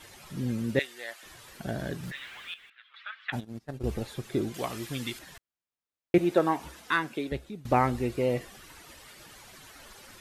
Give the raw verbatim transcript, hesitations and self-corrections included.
mh, delle, eh, delle modifiche mi sembrano pressoché uguali, quindi evitano anche i vecchi bug che